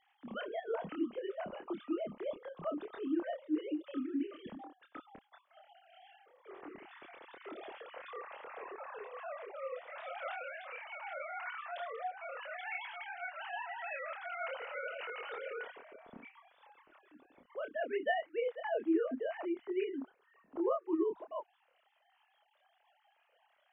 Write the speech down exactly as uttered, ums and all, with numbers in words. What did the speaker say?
Banyak lagi cerita bagus Red Dead Redemption U S milik Indonesia. Pada berita-berita audio dari Senin dua puluh